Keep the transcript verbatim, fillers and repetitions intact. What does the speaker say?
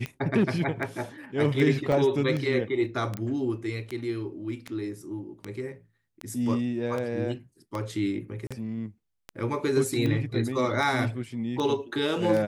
Eu Aquele vejo quase tipo, como é todo que é dia. aquele Tabu, tem aquele Weekless, o, como é que é? Spot, E é, Spotnik, Spot, como é que é? sim. É alguma coisa assim, né? Sputnik Eles também, colocam, sim, ah, Sputnik. colocamos É,